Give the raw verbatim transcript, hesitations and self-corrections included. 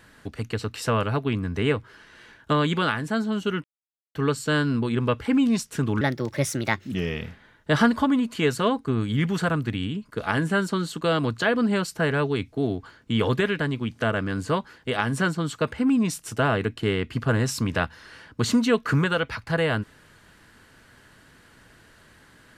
베껴서 기사화를 하고 있는데요. 어, 이번 안산 선수를 둘러싼 뭐 이른바 페미니스트 논란도 그랬습니다. 예. 한 커뮤니티에서 그 일부 사람들이 그 안산 선수가 뭐 짧은 헤어스타일을 하고 있고 이 여대를 다니고 있다라면서 이 안산 선수가 페미니스트다 이렇게 비판을 했습니다. 뭐 심지어 금메달을 박탈해야 한